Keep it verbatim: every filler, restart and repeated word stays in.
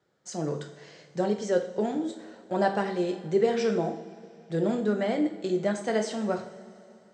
sans l'autre. Dans l'épisode onze, on a parlé d'hébergement, de nom de domaine et d'installation WordPress.